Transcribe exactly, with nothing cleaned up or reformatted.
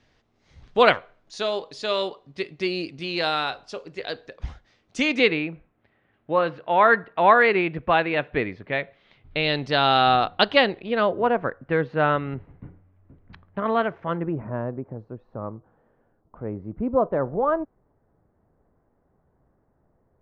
Whatever. So, so the the, the uh, so the, uh, T Diddy was R R-rated by the F Biddies, okay? And uh, again, you know, whatever. There's um not a lot of fun to be had because there's some crazy people out there. One.